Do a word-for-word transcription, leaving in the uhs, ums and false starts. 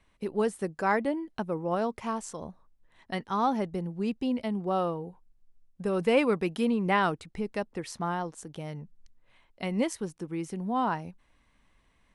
It was the garden of a royal castle, and all had been weeping and woe, though they were beginning now to pick up their smiles again. And this was the reason why.